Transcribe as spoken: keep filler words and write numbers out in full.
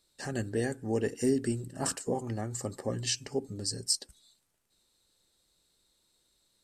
Tannenberg wurde Elbing acht Wochen lang von polnischen Truppen besetzt.